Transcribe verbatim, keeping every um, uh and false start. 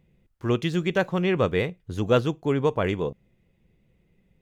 প্ৰতিযোগিতাখনিৰ বাবে যোগাযোগ কৰিব পাৰিব